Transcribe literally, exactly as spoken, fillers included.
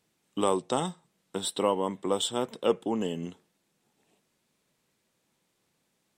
L'altar es troba emplaçat a ponent.